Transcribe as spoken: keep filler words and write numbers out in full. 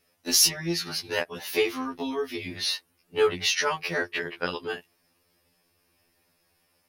The series was met with favorable reviews, noting strong character development.